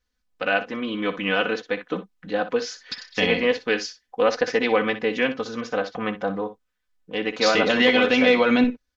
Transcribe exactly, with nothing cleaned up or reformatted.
para darte mi, mi opinión al respecto. Ya pues sé que Sí. tienes pues cosas que hacer igualmente yo, entonces me estarás comentando eh, de qué va el Sí, el día asunto que lo cuando esté tenga ahí. igualmente.